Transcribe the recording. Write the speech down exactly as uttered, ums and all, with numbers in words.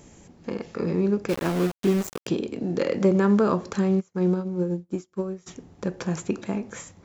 when we look at our bins okay the the number of times my mum will dispose the plastic bags